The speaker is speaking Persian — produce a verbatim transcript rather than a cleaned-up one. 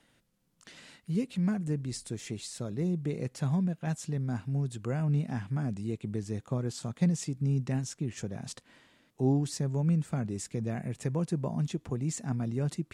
یک مرد بیست و شش ساله به اتهام قتل محمود براونی احمد، یک بزهکار ساکن سیدنی، دستگیر شده است. او سومین فردی است که در ارتباط با آنچه پلیس عملیاتی